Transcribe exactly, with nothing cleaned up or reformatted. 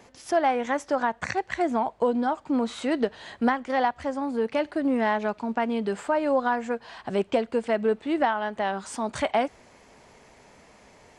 Le soleil restera très présent au nord comme au sud, malgré la présence de quelques nuages accompagnés de foyers orageux avec quelques faibles pluies vers l'intérieur centre et est.